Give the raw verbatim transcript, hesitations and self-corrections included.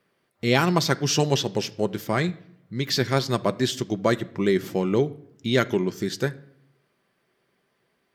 Εάν μας ακούς όμως από Spotify, μην ξεχάσεις να πατήσεις το κουμπάκι που λέει follow ή ακολουθήστε